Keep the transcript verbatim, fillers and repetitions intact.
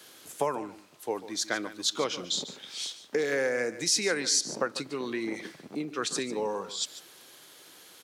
forum for these kind of discussions. Uh, this year is particularly interesting or